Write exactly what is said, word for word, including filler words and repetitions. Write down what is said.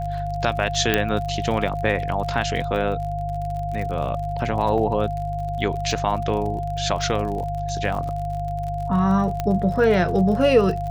蛋白吃人的体重两倍，然后碳水和那个碳水化合物和有脂肪都少摄入，是这样的。啊，我不会耶，我不会有